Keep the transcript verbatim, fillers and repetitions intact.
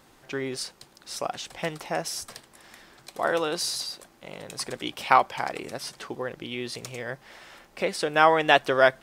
directories slash pentest wireless, and it's going to be cow patty. That's the tool we're going to be using here. Okay, so now we're in that directory.